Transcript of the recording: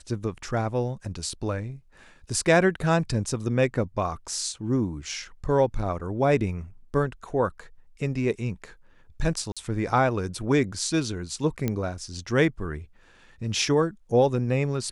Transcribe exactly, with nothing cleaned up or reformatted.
of travel and display, the scattered contents of the makeup box, rouge, pearl powder, whiting, burnt cork, India ink, pencils for the eyelids, wigs, scissors, looking glasses, drapery, in short, all the nameless